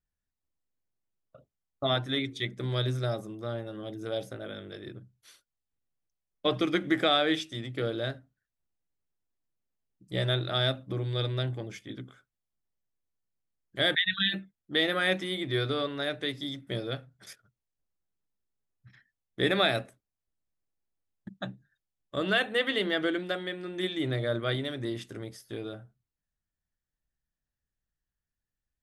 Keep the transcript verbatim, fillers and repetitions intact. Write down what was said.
Tatile gidecektim, valiz lazımdı. Aynen, valizi versene benim dediydim. Oturduk bir kahve içtiydik öyle. Genel hayat durumlarından konuştuyduk. Evet, benim hayat, benim hayat iyi gidiyordu. Onun hayat pek iyi gitmiyordu. Benim hayat. Onlar ne bileyim ya, bölümden memnun değildi yine galiba. Yine mi değiştirmek istiyordu?